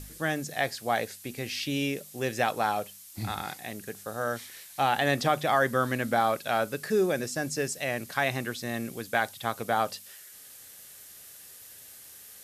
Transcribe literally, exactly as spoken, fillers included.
friend's ex-wife because she lives out loud, uh, and good for her. Uh, and then talked to Ari Berman about uh, the coup and the census, and Kaya Henderson was back to talk about